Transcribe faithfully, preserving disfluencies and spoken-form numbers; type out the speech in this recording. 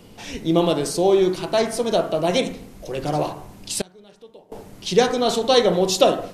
今までそういう固い務めだっただけに、これからは気さくな人と気楽な所帯が持ちたい、